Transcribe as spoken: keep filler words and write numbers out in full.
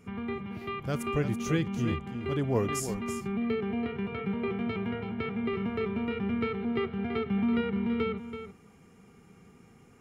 That's pretty That's tricky, tricky, but it works. It works.